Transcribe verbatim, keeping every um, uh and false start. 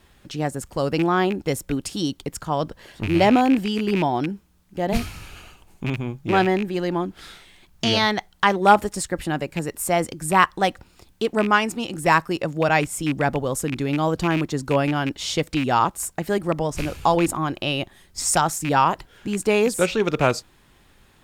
She has this clothing line, this boutique. It's called mm-hmm. Lemon V Limon. Get it? mm-hmm. yeah. Lemon V Limon. And yeah. I love the description of it because it says exact, like, it reminds me exactly of what I see Rebel Wilson doing all the time, which is going on shifty yachts. I feel like Rebel Wilson is always on a sus yacht these days. Especially over the past